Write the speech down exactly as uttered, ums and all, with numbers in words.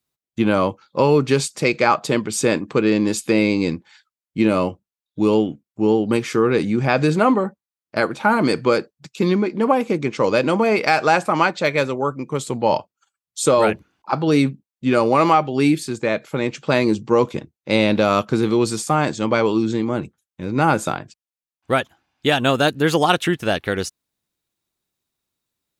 you know, oh, just take out ten percent and put it in this thing. And, you know, we'll, we'll make sure that you have this number at retirement. But can you make, nobody can control that. Nobody at last time I checked has a working crystal ball. So right. I believe, you know, one of my beliefs is that financial planning is broken. And uh, because if it was a science, nobody would lose any money. And it's not a science. Right. Yeah, no, that there's a lot of truth to that, Curtis.